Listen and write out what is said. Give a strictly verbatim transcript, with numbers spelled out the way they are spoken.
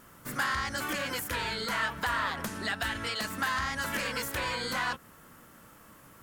Manos tienes que lavar, lavarte las manos tienes que lavar.